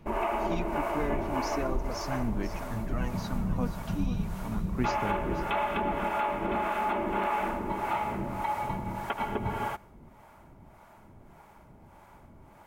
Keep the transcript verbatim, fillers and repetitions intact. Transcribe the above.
He prepared himself a sandwich and drank some hot tea from a crystal.